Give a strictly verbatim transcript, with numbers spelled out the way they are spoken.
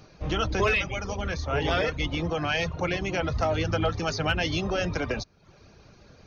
Yo no estoy polémico. de acuerdo con eso. ¿eh? Yo creo que Jingo no es polémica, lo estaba viendo la última semana. Jingo es entretención.